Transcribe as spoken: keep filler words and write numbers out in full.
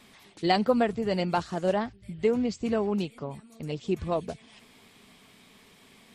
La han convertido en embajadora de un estilo único en el hip hop.